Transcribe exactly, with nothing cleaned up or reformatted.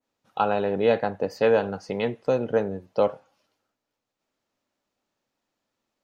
a la alegría que antecede al nacimiento del Redentor.